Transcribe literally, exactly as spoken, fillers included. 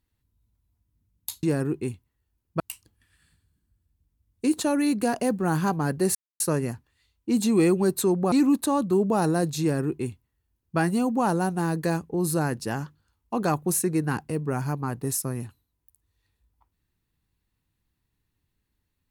G R A. Ị chọrọ ịga Abraham Adesanya iji wee nweta ụgbọala. Irute ọdụ ụgbọala G R A, banye ụgbọala na-aga ụzọ Ajah, ọ ga-akwụsị gị na Abraham Adesanya.